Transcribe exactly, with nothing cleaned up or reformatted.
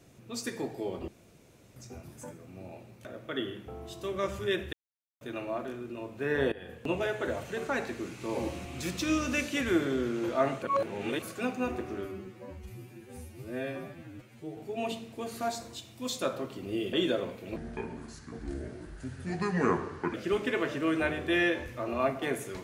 そしてここになんですけども、やっぱり人が増えてっていうのもあるので、物がやっぱり溢れ返ってくると受注できる案件が少なくなってくるんですね。ここも引っ越さし引っ越した時にいいだろうと思ったんですけど、ここでもやっぱり広ければ広いなりであの案件数を